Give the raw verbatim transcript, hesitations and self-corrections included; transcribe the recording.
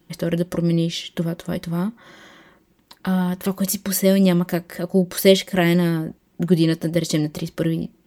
история да промениш това, това и това. А, това, което си посел, няма как. Ако го посееш края на годината, да речем на тридесет и първи